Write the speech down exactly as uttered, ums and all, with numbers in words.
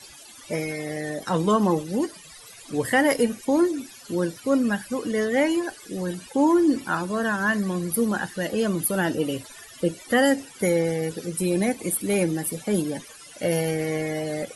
آه الله موجود وخلق الكون، والكون مخلوق لغاية، والكون عبارة عن منظومة أخلاقية من صنع الإله. الثلاث ديانات إسلام، مسيحية،